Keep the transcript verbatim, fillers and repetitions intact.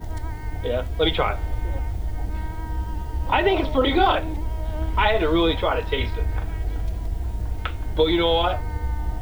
Yeah, let me try it. I think it's pretty good. I had to really try to taste it. But you know what?